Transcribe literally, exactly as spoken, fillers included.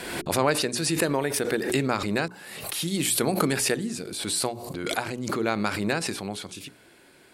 Enfin bref, il y a une société à Morlaix qui s'appelle Emarina qui justement commercialise ce sang de Arénicola marina, c'est son nom scientifique.